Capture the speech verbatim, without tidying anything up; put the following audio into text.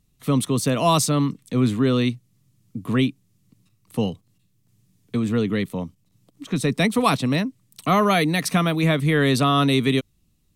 Film school said, awesome. It was really grateful. It was really grateful. I'm just going to say thanks for watching, man. All right, next comment we have here is on a video